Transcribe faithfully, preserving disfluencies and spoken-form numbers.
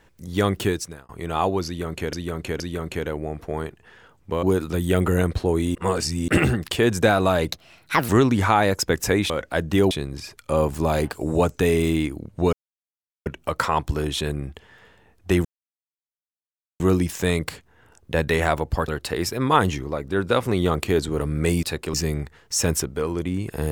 young kids now. You know, I was a young kid, a young kid, a young kid at one point. But with the younger employee, the kids that like have really high expectations, but ideals of like what they would accomplish, and they really think that they have a particular taste. And mind you, like they're definitely young kids with amazing sensibility and